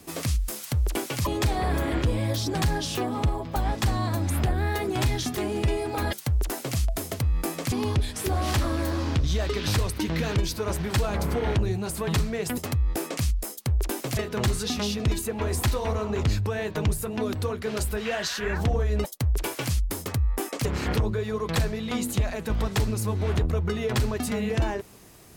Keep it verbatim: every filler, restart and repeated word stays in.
Меня нежно шепотом станешь ты моим словом. Я как жесткий камень, что разбивает волны на своем месте. Поэтому защищены все мои стороны, поэтому со мной только настоящие воины. Трогаю руками листья, это подобно свободе проблемы материальной.